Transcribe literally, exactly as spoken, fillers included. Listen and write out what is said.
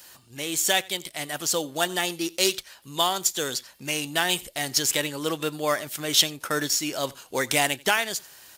May second and episode one ninety-eight, Monsters, May ninth, and just getting a little bit more information courtesy of Organic Dynasty.